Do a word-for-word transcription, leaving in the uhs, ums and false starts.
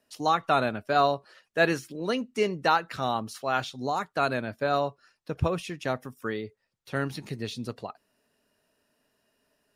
It's Locked On N F L. That is linkedin.com slash Locked On N F L to post your job for free. Terms and conditions apply.